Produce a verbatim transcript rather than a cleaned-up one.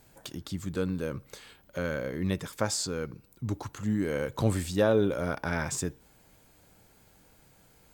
et qui vous donne le, euh, une interface euh, beaucoup plus euh, conviviale euh, à cette